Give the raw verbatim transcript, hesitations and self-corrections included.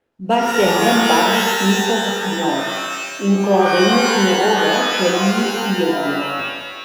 Va ser el gran pare dels cronistes espanyols, inclosa una coneguda que ahir hi havia.